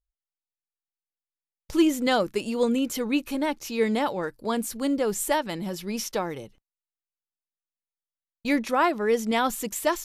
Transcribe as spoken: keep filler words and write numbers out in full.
Please note that you will need to reconnect to your network once Windows seven has restarted. Your driver is now successful.